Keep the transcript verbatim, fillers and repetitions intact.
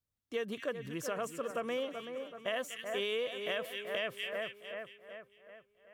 द्विसहस्रतमे S A F F